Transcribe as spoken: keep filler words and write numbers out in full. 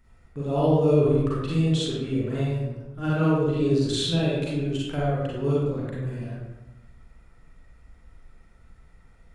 But although he pretends to be a man, I know that he is a snake who has power to look like a man.